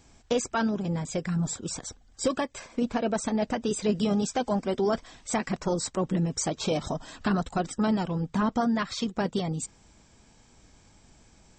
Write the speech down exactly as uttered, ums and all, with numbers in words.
ესპანურ ენაზე გამოსვლისას. ზოგად ვითარებასთან ერთად ის რეგიონის და კონკრეტულად საქართველოს პრობლემებსაც შეეხო. გამოთქვა რწმენა, რომ დაბალ ნახშირბადიანის